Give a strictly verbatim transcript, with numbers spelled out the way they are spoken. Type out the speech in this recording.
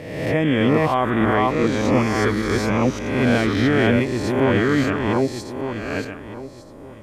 Kenya, the poverty rate is twenty-six percent. In Nigeria, it's forty percent.